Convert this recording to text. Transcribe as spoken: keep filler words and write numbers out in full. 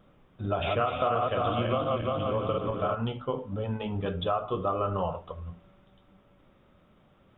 Lasciata a Cagiva, il pilota britannico venne ingaggiato dalla Norton.